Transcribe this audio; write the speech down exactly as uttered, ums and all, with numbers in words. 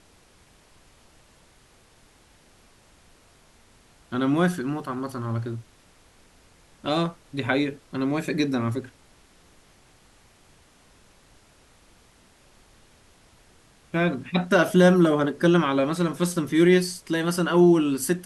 انا موافق موت عامة على كده. اه دي حقيقة، انا موافق جدا على فكرة. فعلا، حتى افلام لو هنتكلم على مثلا فاست اند فيوريوس، تلاقي مثلا اول ست